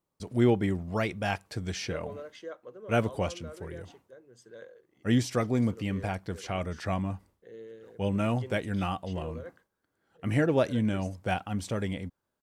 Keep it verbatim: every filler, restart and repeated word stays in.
We will be right back to the show. But I have a question for you. Are you struggling with the impact of childhood trauma? Well, know that you're not alone. I'm here to let you know that I'm starting a